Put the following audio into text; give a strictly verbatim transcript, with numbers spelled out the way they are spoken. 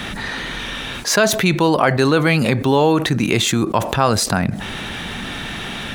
Such people are delivering a blow to the issue of Palestine.